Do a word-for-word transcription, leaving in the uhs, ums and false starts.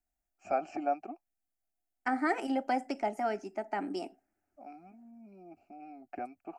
¿Sal, cilantro? Ajá, y le puedes picar cebollita también. Mmm, qué antojo.